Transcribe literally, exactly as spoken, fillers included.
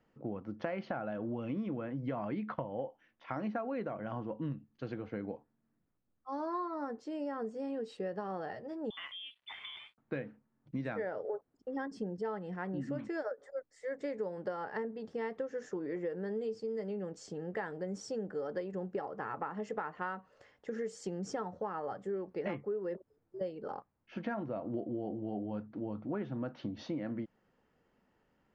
果子摘下来闻一闻，咬一口，尝一下味道，然后说，嗯，这是个水果。哦，这样，今天又学到了。那你对你讲，是我挺想请教你哈，你说嗯嗯，这就是其实这种的 M B T I 都是属于人们内心的那种情感跟性格的一种表达吧？它是把它就是形象化了，就是给它哎，归为类了。是这样子啊，我我我我我为什么挺信 M B？